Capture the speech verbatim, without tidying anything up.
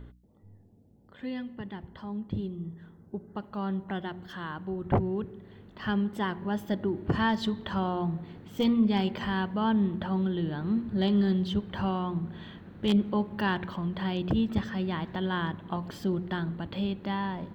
เครื่องประดับท้องถิ่นอุปกรณ์ประดับขาบลูทูธทำจากวัสดุผ้าชุบทองเส้นใยคาร์บอนทองเหลืองและเงินชุบทองเป็นโอกาสของไทยที่จะขยายตลาดออกสู่ต่างประเทศได้